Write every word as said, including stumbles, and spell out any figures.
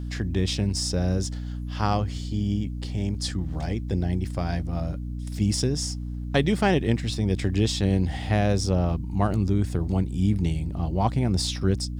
tradition says how he came to write the ninety-five uh, Thesis. I do find it interesting that tradition has uh, Martin Luther one evening uh, walking on the streets